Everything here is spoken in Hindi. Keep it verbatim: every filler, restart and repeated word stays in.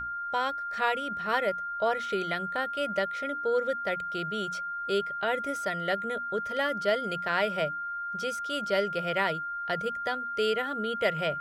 पाक खाड़ी भारत और श्रीलंका के दक्षिण पूर्व तट के बीच एक अर्ध संलग्न उथला जल निकाय है, जिसकी जल गहराई अधिकतम तेरह मीटर है।